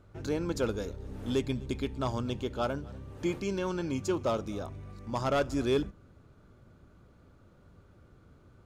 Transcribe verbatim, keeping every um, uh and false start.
Train में चढ़ गए, लेकिन टिकट न होने के कारण टीटी ने उन्हें नीचे उतार दिया। महाराज जी रेल